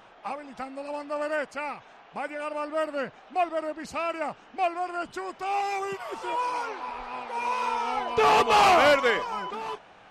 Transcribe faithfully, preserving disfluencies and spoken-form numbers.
habilitando la banda derecha. Va a llegar Valverde, Valverde pisa área, Valverde chuta, ¡Vinicius! ¡Toma! ¡Valverde!